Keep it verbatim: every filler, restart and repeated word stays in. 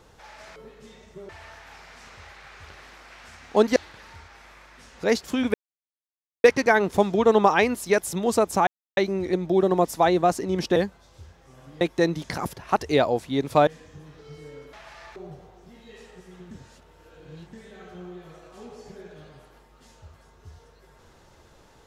Und ja, recht früh weggegangen vom Boulder Nummer eins. Jetzt muss er zeigen im Boulder Nummer zwei, was in ihm steckt. Denn die Kraft hat er auf jeden Fall.